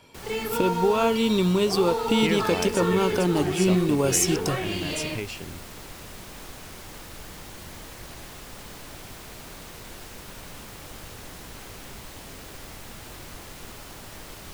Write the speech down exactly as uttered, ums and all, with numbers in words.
Februari ni mwezi wa pili katika mwaka na Juni ni wa sita.